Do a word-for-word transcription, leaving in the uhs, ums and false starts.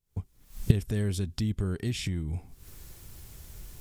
if there's a deeper issue